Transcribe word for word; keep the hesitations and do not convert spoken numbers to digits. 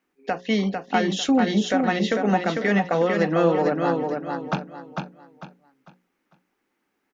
Tafí al-Suli permaneció como campeón en favor del nuevo gobernante.